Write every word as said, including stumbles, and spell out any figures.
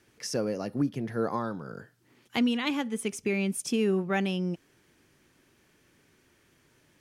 so it like weakened her armor. I mean, I had this experience too running